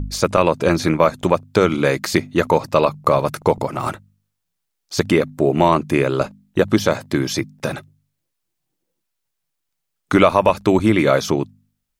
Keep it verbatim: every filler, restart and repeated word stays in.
missä talot ensin vaihtuvat tölleiksi ja kohta lakkaavat kokonaan. Se kieppuu maantiellä ja pysähtyy sitten. Kylä havahtuu hiljaisuuteen